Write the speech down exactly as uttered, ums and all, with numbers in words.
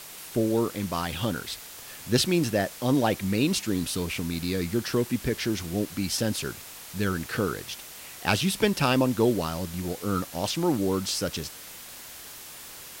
for and by hunters. This means that unlike mainstream social media, your trophy pictures won't be censored. They're encouraged. As you spend time on Go Wild, you will earn awesome rewards such as